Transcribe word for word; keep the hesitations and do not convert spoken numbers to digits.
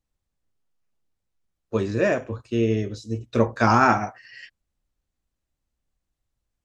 Pois é, porque você tem que trocar.